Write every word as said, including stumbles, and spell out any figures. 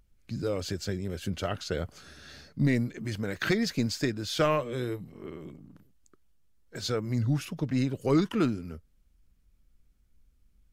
gider at sætte sig ind i, hvad syntaks er. Men hvis man er kritisk indstillet, så... Øh, øh, altså, min hustru kan blive helt rødglødende.